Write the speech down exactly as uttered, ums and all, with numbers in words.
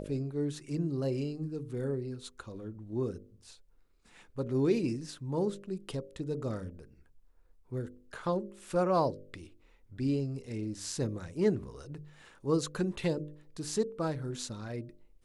fingers inlaying the various colored woods. But Louise mostly kept to the garden, where Count Ferralti, being a semi-invalid, was content to sit by her side